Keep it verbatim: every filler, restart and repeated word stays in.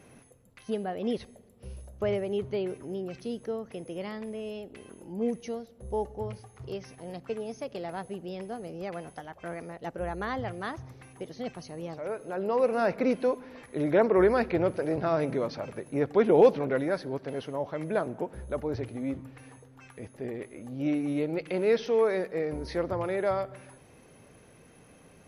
¿quién va a venir? Puede venirte niños chicos, gente grande, muchos, pocos. Es una experiencia que la vas viviendo a medida, bueno, está la, programa, la programás, la armás, pero es un espacio abierto. Al no haber nada escrito, el gran problema es que no tenés nada en qué basarte. Y después lo otro, en realidad, si vos tenés una hoja en blanco, la podés escribir. Este, y, y en, en eso, en, en cierta manera,